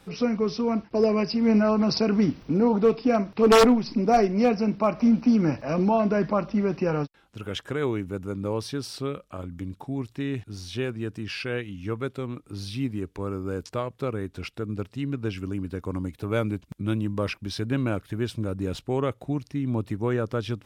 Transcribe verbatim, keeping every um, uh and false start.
Mësojnë Kosovën ballavaçimin edhe me Serbi. Nuk do të jem tolerues ndaj njerëzve në partinë time, e më ndaj partive tjera. Ndërkësh kreu i vetëvendosjes Albin Kurti zgjedhjet i sheh jo vetëm zgjidhje, por edhe etapë të re të shtetëndërtimit dhe zhvillimit ekonomik të vendit. Në një bashkëbisedim me aktivistë nga diaspora, Kurti motivoi ata që